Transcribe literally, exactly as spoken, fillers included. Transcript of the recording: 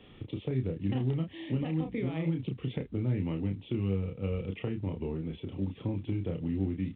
to say that. You know, when I when, I went, when I went to protect the name, I went to a, a, a trademark lawyer and they said, "Oh, we can't do that. We already